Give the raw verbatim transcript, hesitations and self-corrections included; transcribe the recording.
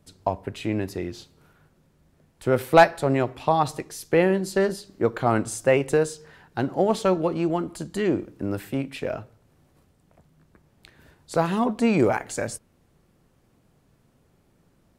opportunities. To reflect on your past experiences, your current status, and also what you want to do in the future. So how do you access